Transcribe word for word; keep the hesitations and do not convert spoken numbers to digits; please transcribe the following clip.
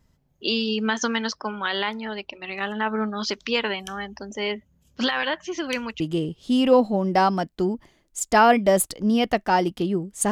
y más o menos como al año de que me regalan la Bruno se pierde, ¿no? Entonces, pues la verdad sí sufrí mucho. Hero ಹೋಂಡಾ ಮತ್ತು star dust ನಿಯತಕಾಲಿಕೆಯು